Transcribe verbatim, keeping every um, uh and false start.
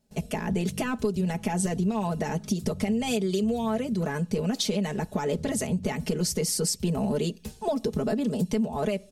Accade, il capo di una casa di moda, Tito Cannelli, muore durante una cena alla quale è presente anche lo stesso Spinori. Molto probabilmente muore